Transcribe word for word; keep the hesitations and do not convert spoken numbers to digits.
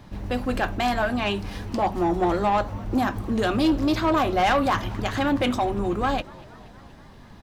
ไปคุยกับแม่แล้วยังไงบอกหมอหมอรอเนี่ยเหลือไม่ไม่เท่าไหร่แล้วอยากอยากให้มันเป็นของหนูด้วย